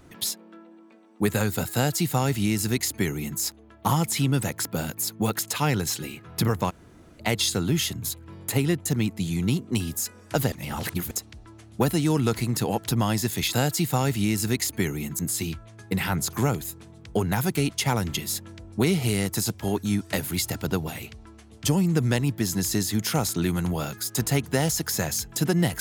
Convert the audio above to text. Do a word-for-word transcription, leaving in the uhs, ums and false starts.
With over thirty-five years of experience, our team of experts works tirelessly to provide edge solutions tailored to meet the unique needs of any algorithm. Whether you're looking to optimize efficiency, thirty-five years of experience, enhance growth, or navigate challenges, we're here to support you every step of the way. Join the many businesses who trust Lumenworks to take their success to the next